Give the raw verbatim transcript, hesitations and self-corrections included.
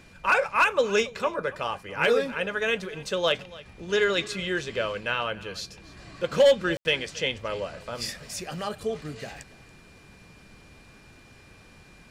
I'm, I'm a late comer to coffee. Really? I, would, I never got into it until, like, literally two years ago, and now I'm just... The cold brew thing has changed my life. I'm, See, I'm not a cold brew guy.